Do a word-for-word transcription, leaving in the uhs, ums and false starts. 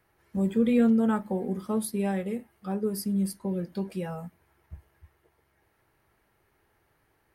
Molluri-Ondonako ur-jauzia ere galdu ezinezko geltokia da.